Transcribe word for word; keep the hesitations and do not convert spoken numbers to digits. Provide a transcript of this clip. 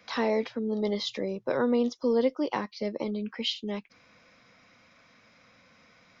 retired from the ministry, but remains politically active and in Christian activism.